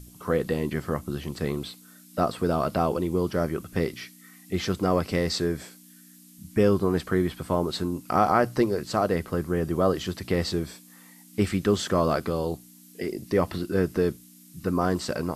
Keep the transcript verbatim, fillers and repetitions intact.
create danger for opposition teams. That's without a doubt, and he will drive you up the pitch. It's just now a case of building on his previous performance, and I, I think that Saturday played really well. It's just a case of if he does score that goal, it, the opposite, the, the the mindset, and not